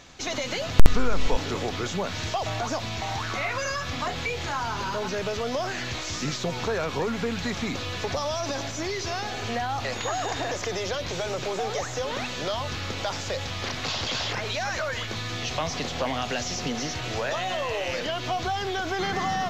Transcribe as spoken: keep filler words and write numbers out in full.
Je vais t'aider? Peu importe vos besoins. Oh, attention! Et voilà, votre pizza! Donc, vous avez besoin de moi? Ils sont prêts à relever le défi. Faut pas avoir le vertige, hein? Non. Est-ce qu'il y a des gens qui veulent me poser une question? Non? Parfait. Aïe, aïe! Je pense que tu peux me remplacer ce midi. Ouais! Oh, il y a un problème, levez les bras!